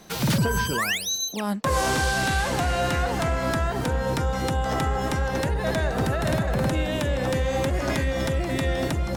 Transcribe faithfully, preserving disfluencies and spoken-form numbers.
Socialise. One.